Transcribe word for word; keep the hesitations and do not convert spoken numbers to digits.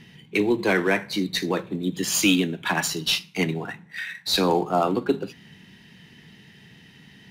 it will direct you to what you need to see in the passage anyway. So uh, look at the